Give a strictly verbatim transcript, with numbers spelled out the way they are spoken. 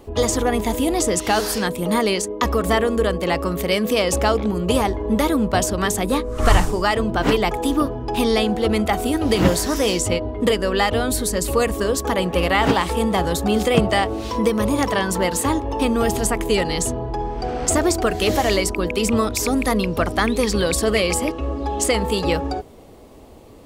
Las organizaciones Scouts nacionales acordaron durante la Conferencia Scout Mundial dar un paso más allá para jugar un papel activo en la implementación de los O D S. Redoblaron sus esfuerzos para integrar la Agenda dos mil treinta de manera transversal en nuestras acciones. ¿Sabes por qué para el escoltismo son tan importantes los O D S? Sencillo.